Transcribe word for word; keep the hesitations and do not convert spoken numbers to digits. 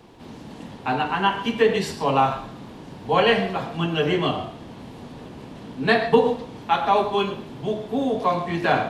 Anak-anak kita di sekolah bolehlah menerima netbook ataupun buku komputer